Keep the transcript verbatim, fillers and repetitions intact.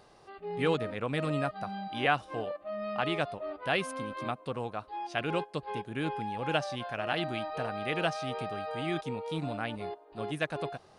秒でメロメロになった。イヤッホー、ありがとう。大好きに決まっとろうが、シャルロットってグループにおるらしいからライブ行ったら見れるらしいけど行く勇気も金もないねん。乃木坂とか